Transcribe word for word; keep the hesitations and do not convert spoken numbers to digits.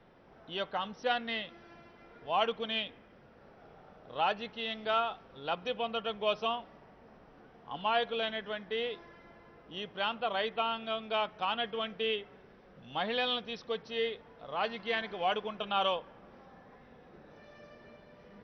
ఈ యొక్క అంశాన్ని వాడుకుని రాజకీయంగా లబ్ధి పొందడం కోసం అమాయకులైనటువంటి ఈ ప్రాంత రైతాంగంగా కానటువంటి మహిళలను తీసుకొచ్చి రాజకీయానికి వాడుకుంటున్నారో